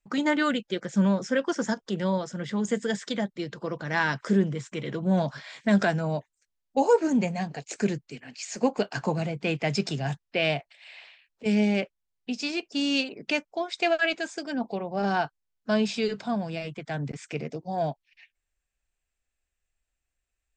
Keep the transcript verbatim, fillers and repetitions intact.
得意な料理っていうか、その、それこそさっきのその小説が好きだっていうところから来るんですけれども、なんかあの、オーブンでなんか作るっていうのにすごく憧れていた時期があって、で、一時期結婚して割とすぐの頃は、毎週パンを焼いてたんですけれども、